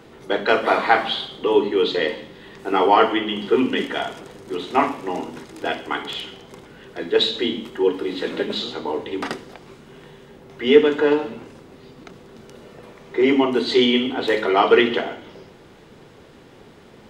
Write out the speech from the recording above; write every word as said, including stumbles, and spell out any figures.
Becker, perhaps, though he was a, an award-winning filmmaker, he was not known that much. I'll just speak two or three sentences about him. P A Becker came on the scene as a collaborator